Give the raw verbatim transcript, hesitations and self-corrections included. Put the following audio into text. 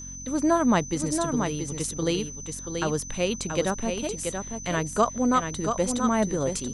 It was none of my business to believe or disbelieve. I was paid to get up her case, and I got one up to the best of my ability.